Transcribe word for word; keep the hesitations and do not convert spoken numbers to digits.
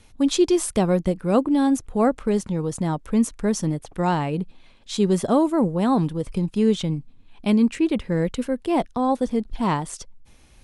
When she discovered that Grognon's poor prisoner was now Prince Percinet's bride, she was overwhelmed with confusion, and entreated her to forget all that had passed.